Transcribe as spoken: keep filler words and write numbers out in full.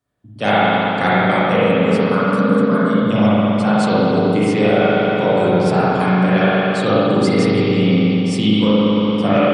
จากการปรับแต่งสมัครขึ้นปัจจุบันนี้ยอดสะสมผู้ติดเชื้อก็เกิน สามพัน ไปแล้วส่วนผู้เสียชีวิตนี้สี่คน